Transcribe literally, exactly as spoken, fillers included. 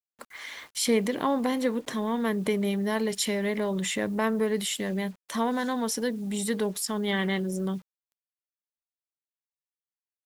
şeydir ama bence bu tamamen deneyimlerle, çevreyle oluşuyor. Ben böyle düşünüyorum. Yani tamamen olmasa da yüzde doksan yani en azından.